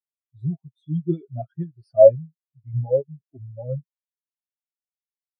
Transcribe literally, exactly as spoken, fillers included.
Suche Züge nach Hildesheim, die morgen um neun